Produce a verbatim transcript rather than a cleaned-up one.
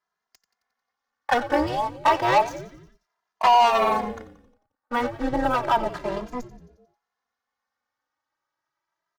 upbringing, I guess. And when, even like on the trains and